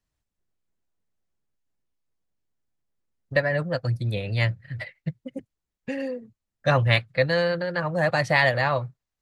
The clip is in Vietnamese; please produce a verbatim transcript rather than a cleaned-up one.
Đáp án đúng là con chim nhạn nha. Cái hồng hạc cái nó nó nó không có thể bay xa được đâu.